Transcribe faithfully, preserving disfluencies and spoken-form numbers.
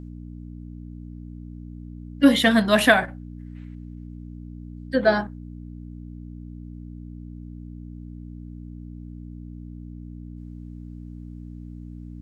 对，省很多事儿。是的，